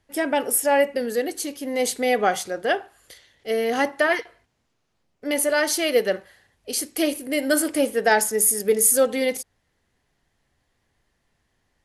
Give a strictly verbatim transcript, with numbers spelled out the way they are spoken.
Ben ısrar etmem üzerine çirkinleşmeye başladı. Ee, hatta mesela şey dedim. İşte tehdit, nasıl tehdit edersiniz siz beni? Siz orada yönetici